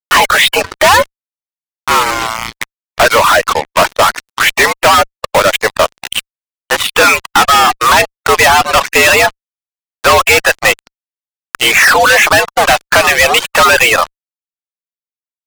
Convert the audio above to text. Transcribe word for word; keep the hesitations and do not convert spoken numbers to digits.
Heiko, stimmt das? Also Heiko, was sagst du? Stimmt das oder stimmt das nicht? Das stimmt, aber meinst du, wir haben noch Ferien? So geht es nicht. Die Schule schwänzen, das können wir nicht tolerieren.